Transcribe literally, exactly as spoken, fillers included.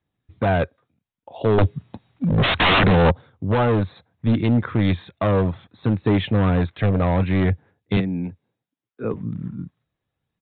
that whole scandal was the increase of sensationalized terminology in uh,